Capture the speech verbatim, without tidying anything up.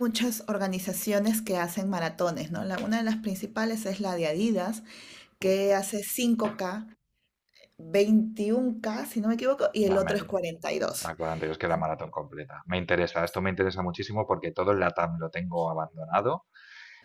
muchas organizaciones que hacen maratones, ¿no? La- una de las principales es la de Adidas, que hace cinco K, veintiún K, si no me equivoco, y el La, otro es me- cuarenta y dos. la cuarenta y dos que es la maratón completa. Me interesa, esto me interesa muchísimo porque todo el LATAM lo tengo abandonado